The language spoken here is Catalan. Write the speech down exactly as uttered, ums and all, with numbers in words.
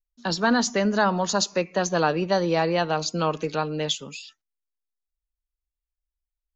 Es van estendre a molts aspectes de la vida diària dels nord-irlandesos.